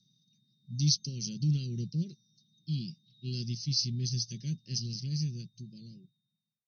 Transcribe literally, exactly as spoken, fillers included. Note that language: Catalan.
Disposa d'un aeroport i l'edifici més destacat és l'església de Tuvalu.